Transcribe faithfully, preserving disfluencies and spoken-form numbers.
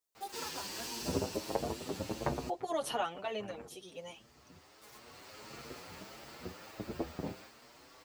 호불호 잘 안 갈리는 음식이긴 해.